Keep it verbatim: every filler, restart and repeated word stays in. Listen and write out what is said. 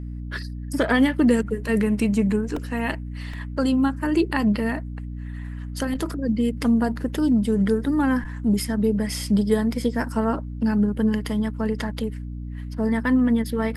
Soalnya aku udah gonta-ganti judul tuh kayak lima kali ada. Soalnya tuh kalau di tempatku tuh judul tuh malah bisa bebas diganti sih Kak kalau ngambil penelitiannya kualitatif. Soalnya kan menyesuaikan